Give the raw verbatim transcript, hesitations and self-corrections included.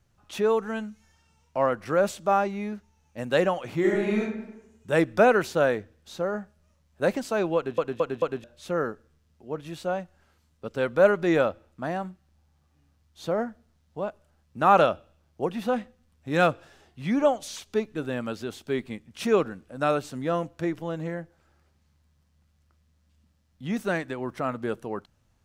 children are addressed by you and they don't hear you, they better say, sir. They can say, what did, what did, what did, what did, sir, what did you say? But there better be a, ma'am, sir, what? Not a, what did you say? You know, you don't speak to them as if speaking. Children, and now there's some young people in here. You think that we're trying to be authoritative.